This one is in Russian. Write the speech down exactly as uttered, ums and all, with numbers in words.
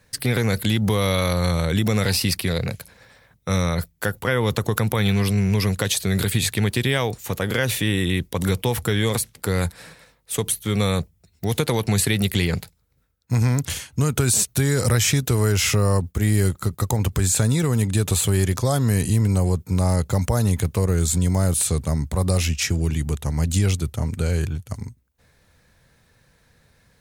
рынок, либо, либо на российский рынок. Как правило, такой компании нужен, нужен качественный графический материал, фотографии, подготовка, верстка. Собственно, вот это вот мой средний клиент. Угу. Ну, то есть ты рассчитываешь при каком-то позиционировании где-то своей рекламе именно вот на компании, которые занимаются там продажей чего-либо, там одежды, там, да, или там...